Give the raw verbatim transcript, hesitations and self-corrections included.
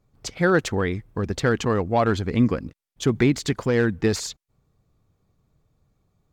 territory or the territorial waters of England. So Bates declared this